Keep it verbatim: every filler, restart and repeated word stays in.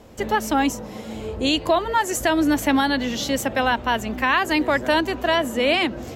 situações. E como nós estamos na Semana de Justiça pela Paz em Casa, é importante trazer